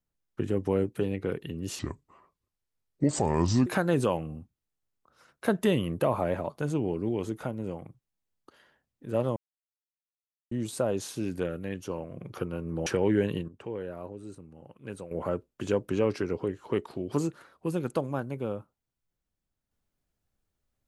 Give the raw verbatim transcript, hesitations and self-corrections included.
比较不会被那个影响。我反而是看那种看电影倒还好，但是我如果是看那种，你知道那种体育赛事的那种，可能某球员隐退啊，或是什么那种，我还比较比较觉得会会哭，或是或是那个动漫那个